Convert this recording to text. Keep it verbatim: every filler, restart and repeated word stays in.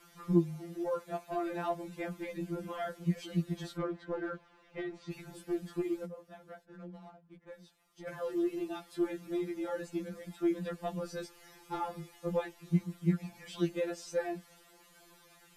who worked on an album campaign that you admire. Usually you can just go to Twitter and see who's been tweeting about that record a lot, because generally leading up to it, maybe the artist even retweeted their publicist, um, but you, you can usually get a sense